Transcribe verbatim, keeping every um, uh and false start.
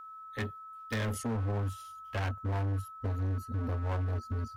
It therefore holds that one's presence in the world is necessary.